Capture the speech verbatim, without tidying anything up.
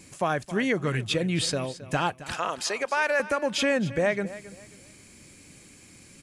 five three or go to genucell dot com. Say goodbye to that double chin, bagging.